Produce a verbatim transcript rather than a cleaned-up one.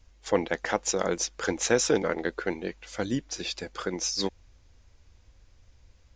Von der Katze als „Prinzessin“ angekündigt, verliebt sich der Prinz sofort.